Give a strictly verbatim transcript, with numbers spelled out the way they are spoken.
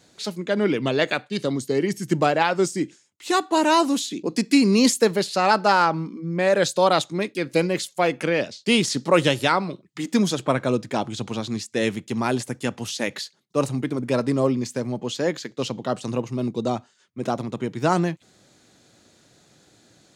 Ξαφνικά είναι όλοι. Μαλάκα, τι θα μου στερήσεις την παράδοση? Ποια παράδοση? Ότι τι νίστευες σαράντα μέρες τώρα, ας πούμε, και δεν έχεις φάει κρέας? Τι είσαι, προγιαγιά μου? Πείτε μου, σας παρακαλώ, ότι κάποιος από εσάς νηστεύει και μάλιστα και από σεξ. Τώρα θα μου πείτε με την καραντίνα όλοι νηστεύουμε από σεξ, εκτός από κάποιους ανθρώπους που μένουν κοντά με τα άτομα τα οποία πηδάνε.